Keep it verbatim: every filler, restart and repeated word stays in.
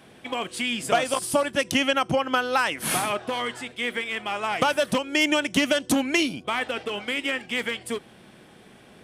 Of Jesus. By the authority given upon my life. By authority given in my life. By the dominion given to me. By the dominion given to